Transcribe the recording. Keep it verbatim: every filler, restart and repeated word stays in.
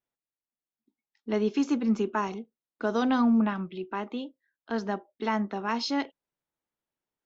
L'edifici principal, que dóna a un ampli pati, és de planta baixa i pis.